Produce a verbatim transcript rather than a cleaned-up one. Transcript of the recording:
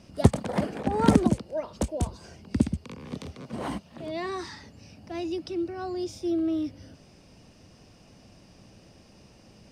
Yeah, on the rock wall. Yeah, guys, you can probably see me